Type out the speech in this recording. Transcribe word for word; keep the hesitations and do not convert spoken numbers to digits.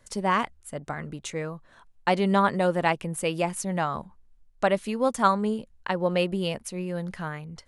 "To that," said Barnaby True, "I do not know that I can say yes or no, but if you will tell me, I will maybe answer you in kind."